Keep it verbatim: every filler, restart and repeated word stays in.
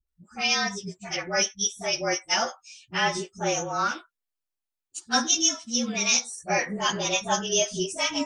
crayons. You can kind of write these sight words out as you play along. I'll give you a few minutes, or not minutes, I'll give you a few seconds